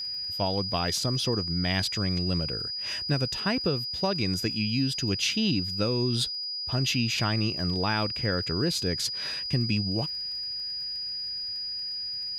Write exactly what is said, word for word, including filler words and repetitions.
followed by some sort of mastering limiter. Now, the type of plugins that you use to achieve those punchy, shiny, and loud characteristics can be